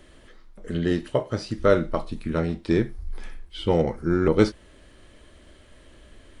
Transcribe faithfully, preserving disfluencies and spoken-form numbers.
Les trois principales particularités sont le respect